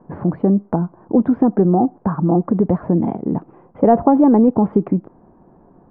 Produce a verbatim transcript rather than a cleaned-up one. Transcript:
ne fonctionne pas, ou tout simplement par manque de personnel. C'est la troisième année consécutive